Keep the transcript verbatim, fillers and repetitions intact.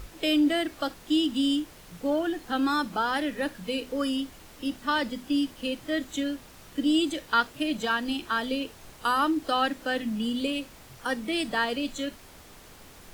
tender पक्की गी गोल थमां बाहर रखदे होई हिफाजती खेतर च क्रीज आखे जाने आले आम तौर पर नीले अद्धे दायरे च